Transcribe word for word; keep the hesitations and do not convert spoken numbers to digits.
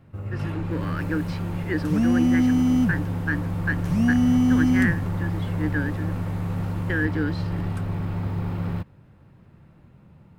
就是如果有情绪的时候，我就会一直在想怎么办怎么办怎么办怎么办。那我现在就是学的就是的就是